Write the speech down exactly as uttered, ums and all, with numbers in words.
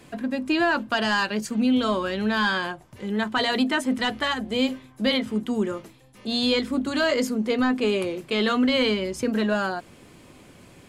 La perspectiva, para resumirlo en, una, en unas palabritas, se trata de ver el futuro. Y el futuro es un tema que, que el hombre siempre lo ha